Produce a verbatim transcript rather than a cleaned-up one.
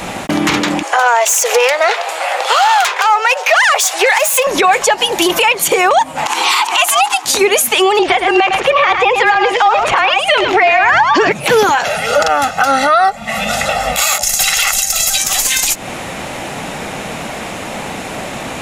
Uh, Savannah? Oh my gosh! You're a Senor Jumping Beefheart too? Isn't it the cutest thing when he does the Mexican hat dance around his own tiny sombrero? Uh-huh.